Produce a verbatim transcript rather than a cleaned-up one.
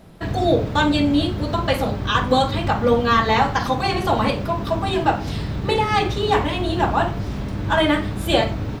กูตอนเย็นนี้กูต้องไปส่งอาร์ตเวิร์กให้กับโรงงานแล้วแต่เขาก็ยังไม่ส่งมาให้เขาก็ยังแบบไม่ได้พี่อยากได้นี้แบบว่าอะไรนะเสีย